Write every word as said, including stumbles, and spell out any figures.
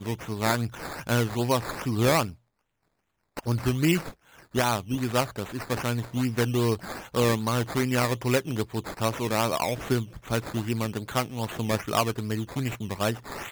sozusagen äh, sowas zu hören. Und für mich, ja, wie gesagt, das ist wahrscheinlich wie, wenn du äh, mal zehn Jahre Toiletten geputzt hast oder auch für, falls du jemand im Krankenhaus zum Beispiel arbeitet, im medizinischen Bereich,